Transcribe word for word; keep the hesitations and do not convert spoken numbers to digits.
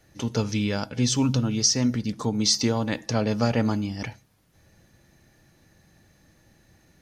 Tuttavia, risultano gli esempi di commistione tra le varie maniere.